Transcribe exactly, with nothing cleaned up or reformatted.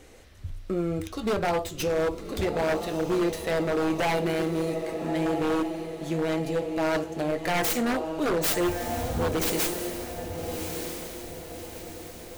Mm, could be about job, could be about, you know, weird family dynamic, maybe you and your partner. Guys, you know, we will see what this is.